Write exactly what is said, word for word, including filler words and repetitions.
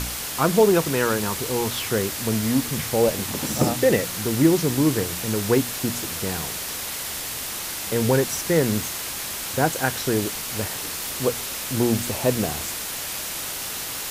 I'm holding up an arrow right now to illustrate when you control it and spin uh-huh. it, the wheels are moving and the weight keeps it down. And when it spins, that's actually the, what moves the head mast.